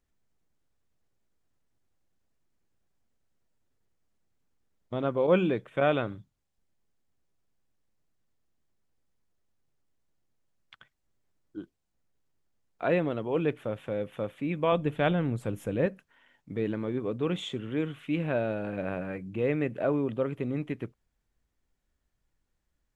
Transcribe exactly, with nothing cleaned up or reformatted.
ما انا بقول لك فعلا. ايوه، ما انا بقول لك، ف... ف... ففي بعض فعلا مسلسلات ب... لما بيبقى دور الشرير فيها جامد قوي، ولدرجة ان انت